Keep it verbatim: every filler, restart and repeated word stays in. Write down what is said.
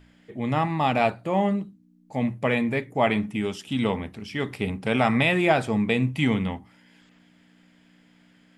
Una maratón comprende cuarenta y dos kilómetros, ¿sí o qué? Entonces la media son veintiuno.